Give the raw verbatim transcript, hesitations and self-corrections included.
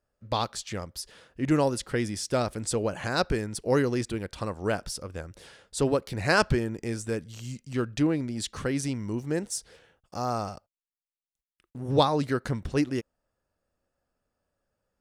box jumps. You're doing all this crazy stuff. And so what happens, or you're at least doing a ton of reps of them. So what can happen is that you're doing these crazy movements uh, while you're completely